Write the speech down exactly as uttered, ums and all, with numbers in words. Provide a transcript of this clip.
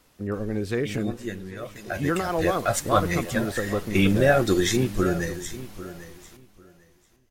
in your organization, you're not alone. A lot of companies are looking for that.